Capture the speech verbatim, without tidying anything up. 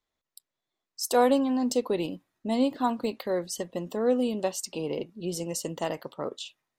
Starting in antiquity, many concrete curves have been thoroughly investigated using the synthetic approach.